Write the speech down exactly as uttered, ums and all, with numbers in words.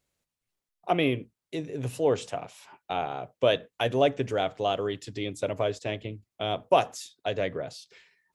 I mean, it, the floor is tough, uh, but I'd like the draft lottery to de-incentivize tanking. Uh, but I digress.